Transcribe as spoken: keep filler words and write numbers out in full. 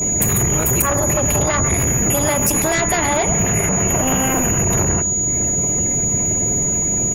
आलू के किला किला चिखलाता है।